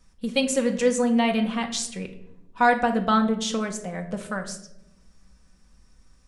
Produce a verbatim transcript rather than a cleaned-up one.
He thinks of a drizzling night in Hatch Street, hard by the bonded shores there, the first.